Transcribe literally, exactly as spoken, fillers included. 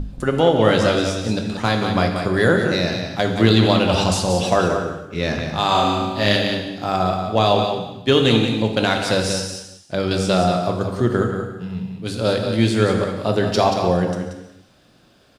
For the Bone Wars, I was in the prime of my career. Yeah. I really wanted to hustle harder. Yeah. Um, and uh, while building open access, I was uh, a recruiter, was a user of other job boards.